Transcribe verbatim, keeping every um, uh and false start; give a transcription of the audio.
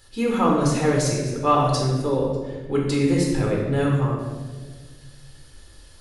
Few harmless heresies of art and thought would do this poet no harm.